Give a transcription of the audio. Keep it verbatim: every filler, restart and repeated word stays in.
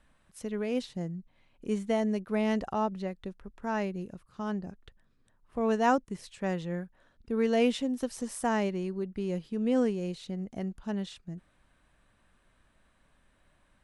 consideration is then the grand object of propriety of conduct, for without this treasure the relations of society would be a humiliation and punishment.